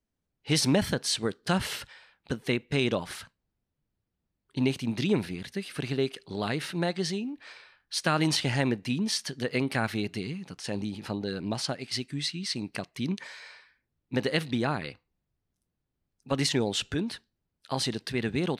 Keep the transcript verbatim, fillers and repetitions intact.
His methods were tough, but they paid off. In negentien drieënveertig vergeleek Life magazine Stalins geheime dienst, de N K V D, dat zijn die van de massa-executies in Katyn, met de F B I. Wat is nu ons punt? Als je de Tweede Wereldoorlog